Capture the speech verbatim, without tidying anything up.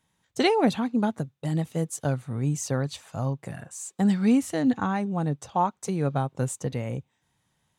Today, we're talking about the benefits of research focus. And the reason I want to talk to you about this today